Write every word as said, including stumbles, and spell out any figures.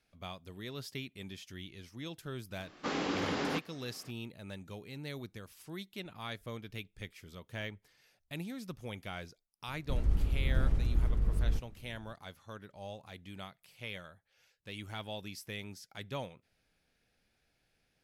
about the real estate industry is realtors that, you know, take a listing and then go in there with their freaking iPhone to take pictures, okay? And here's the point, guys. I don't care that you have a professional camera. I've heard it all. I do not care that you have all these things. I don't.